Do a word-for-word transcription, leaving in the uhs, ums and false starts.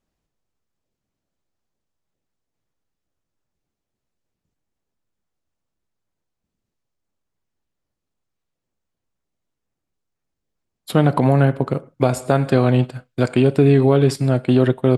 Suena como una época bastante bonita. La que yo te digo igual es una que yo recuerdo